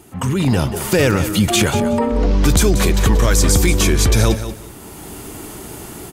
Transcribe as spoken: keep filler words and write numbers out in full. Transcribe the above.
Greener, fairer future. The toolkit comprises features to help